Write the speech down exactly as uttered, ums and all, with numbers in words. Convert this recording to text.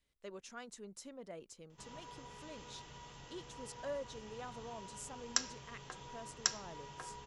They were trying to intimidate him, to make him flinch. Each was urging the other on to some immediate act of personal violence.